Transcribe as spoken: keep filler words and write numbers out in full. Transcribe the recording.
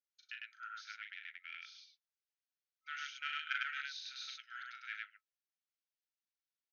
in person again because there's no evidence to support that they would